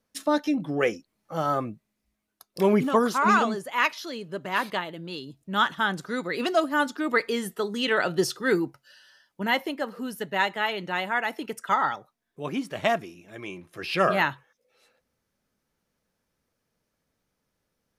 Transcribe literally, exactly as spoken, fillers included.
fucking great. Um, when we you know, first Carl meet him, is actually the bad guy to me, not Hans Gruber. Even though Hans Gruber is the leader of this group, when I think of who's the bad guy in Die Hard, I think it's Carl. Well, he's the heavy. I mean, for sure. Yeah.